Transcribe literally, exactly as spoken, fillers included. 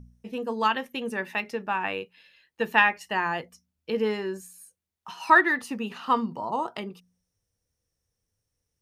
I think a lot of things are affected by the fact that it is harder to be humble and